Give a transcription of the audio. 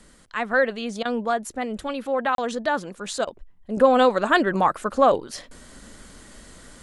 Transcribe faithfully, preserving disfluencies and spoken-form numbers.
I've heard of these young bloods spending twenty-four dollars a dozen for soap and going over the hundred mark for clothes.